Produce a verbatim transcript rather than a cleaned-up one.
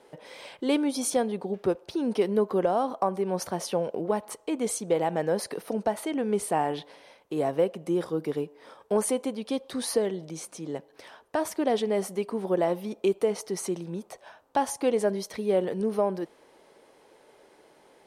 Les musiciens du groupe Pink No Color, en démonstration watts et décibels à Manosque, font passer le message. Et avec des regrets. On s'est éduqué tout seul, disent-ils. Parce que la jeunesse découvre la vie et teste ses limites, parce que les industriels nous vendent